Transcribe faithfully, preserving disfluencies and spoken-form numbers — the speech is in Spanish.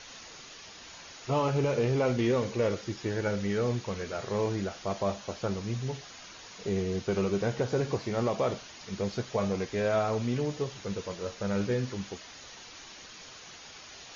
No, es el, es el almidón, claro, sí, sí, es el almidón con el arroz y las papas pasan lo mismo, eh, pero lo que tenés que hacer es cocinarlo aparte. Entonces cuando le queda un minuto, suponte cuando ya están al dente, un poco